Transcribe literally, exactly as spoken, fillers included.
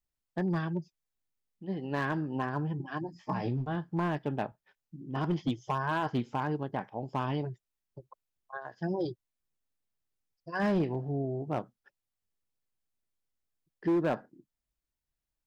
แล้วน้ำมันนี่น้ำน้ำน้ำมันใสมากมากจนแบบน้ำเป็นสีฟ้าสีฟ้าคือมาจากท้องฟ้าที่มันมาใช่ใช่โอ้โหแบบคือแบบ